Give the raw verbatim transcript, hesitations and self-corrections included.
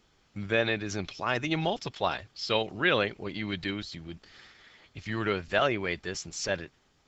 then it is implied that you multiply. So really what you would do is you would, if you were to evaluate this and set it